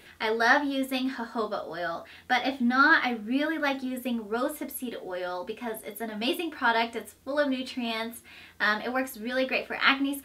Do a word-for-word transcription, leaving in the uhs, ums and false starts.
I love using jojoba oil, but if not, I really like using rosehip seed oil because it's an amazing product. It's full of nutrients. Um, it works really great for acne